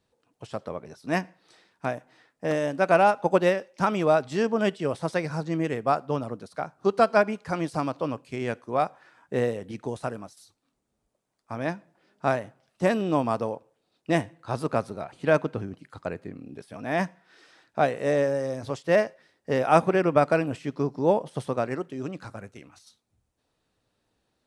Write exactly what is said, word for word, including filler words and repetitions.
おっしゃったわけですね。はい、えー、だからここで民はじゅうぶんのいちを捧げ始めればどうなるんですか。再び神様との契約は、えー、履行されます。アメン。はい、天の窓、ね、数々が開くというふうに書かれているんですよね。はい、えー、そして、えー、あふれるばかりの祝福を注がれるというふうに書かれています。